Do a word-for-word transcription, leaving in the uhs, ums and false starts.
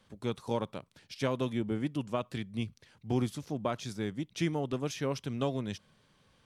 покоят хората. Щял да ги обяви до два-три дни. Борисов обаче заяви, че имал да върши още много неща.